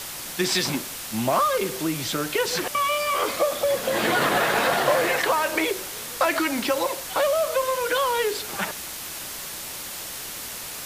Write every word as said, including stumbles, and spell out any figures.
This isn't my flea circus. Oh, you caught me. I couldn't kill him. I love the little guys.